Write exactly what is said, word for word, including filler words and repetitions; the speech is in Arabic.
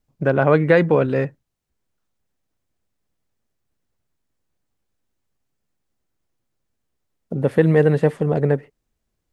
ده القهوجي جايبه ولا ايه؟ ده فيلم ايه ده؟ انا شايف فيلم اجنبي.